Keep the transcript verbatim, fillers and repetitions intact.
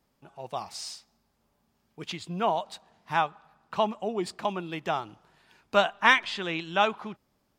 of us, which is not how com- always commonly done. But actually, local